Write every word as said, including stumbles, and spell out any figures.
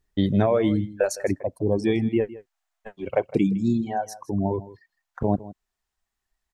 Y no, y las caricaturas de hoy en día muy reprimidas, como, como